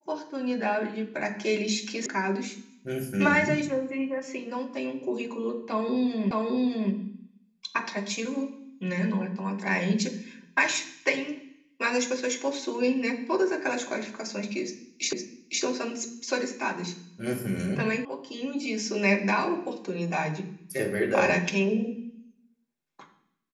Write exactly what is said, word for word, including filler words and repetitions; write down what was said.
oportunidade para aqueles que são uhum. mas às vezes assim não tem um currículo tão, tão atrativo, né? Não é tão atraente, mas tem, mas as pessoas possuem, né, todas aquelas qualificações que estão sendo solicitadas. Uhum. Também um pouquinho disso, né? Dá oportunidade é verdade. para quem